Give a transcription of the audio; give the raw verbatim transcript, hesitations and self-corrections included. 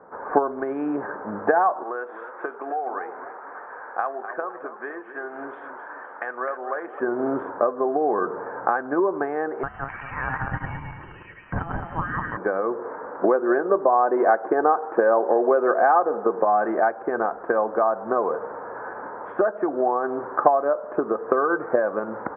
For me, doubtless to glory. I will come to visions and revelations of the Lord. I knew a man ago, whether in the body I cannot tell, or whether out of the body I cannot tell, God knoweth. Such a one caught up to the third heaven,